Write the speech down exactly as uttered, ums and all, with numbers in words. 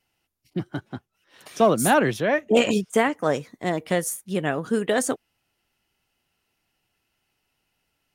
That's all that matters, right? Exactly. Because, uh, you know, who doesn't